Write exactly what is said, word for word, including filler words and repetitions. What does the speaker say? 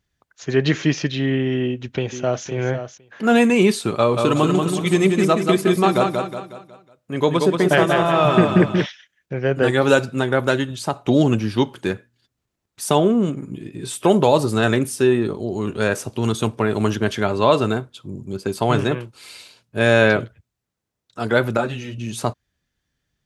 Seria difícil de, de pensar assim, né? Não, nem, nem isso. O ser humano não conseguiria nem pisar porque ele seria esmagado. Igual você pensar na... É verdade. Na gravidade, na gravidade de Saturno, de Júpiter, que são estrondosas, né? Além de ser é, Saturno ser uma gigante gasosa, né? Esse é só um uhum. exemplo. É, a gravidade de, de Saturno